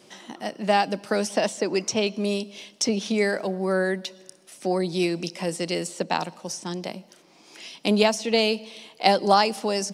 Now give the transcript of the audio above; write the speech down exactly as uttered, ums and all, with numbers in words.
that the process it would take me to hear a word for you, because it is Sabbatical Sunday. And yesterday at Life was